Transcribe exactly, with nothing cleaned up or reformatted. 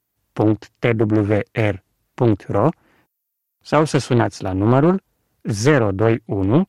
punct t w r punct r o sau să sunați la numărul zero doi unu